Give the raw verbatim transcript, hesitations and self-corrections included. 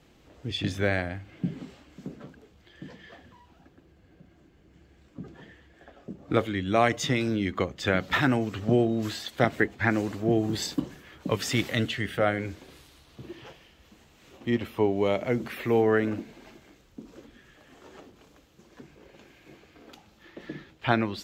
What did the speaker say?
which is there. Lovely lighting, you've got uh, panelled walls, fabric panelled walls, obviously entry phone, beautiful uh, oak flooring, panels